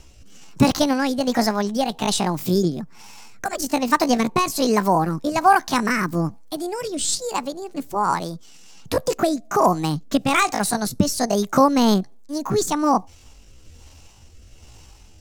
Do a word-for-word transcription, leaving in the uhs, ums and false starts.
perché non ho idea di cosa vuol dire crescere un figlio. Come gestire il fatto di aver perso il lavoro, il lavoro che amavo, e di non riuscire a venirne fuori. Tutti quei come, che peraltro sono spesso dei come in cui siamo